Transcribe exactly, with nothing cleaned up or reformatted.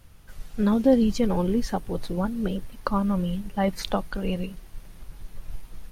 Now the region only supports one main economy: livestock rearing.